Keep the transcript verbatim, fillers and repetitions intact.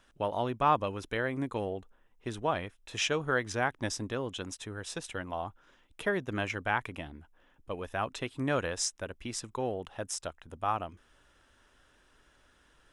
While Ali Baba was burying the gold, his wife, to show her exactness and diligence to her sister-in-law, carried the measure back again, but without taking notice that a piece of gold had stuck to the bottom.